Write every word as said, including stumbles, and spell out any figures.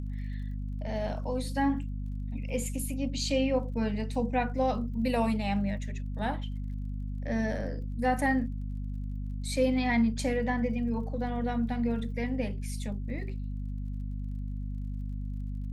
Ee, o yüzden eskisi gibi bir şey yok böyle. Toprakla bile oynayamıyor çocuklar. Ee, zaten şeyine yani çevreden dediğim gibi okuldan oradan buradan gördüklerinin de etkisi çok büyük.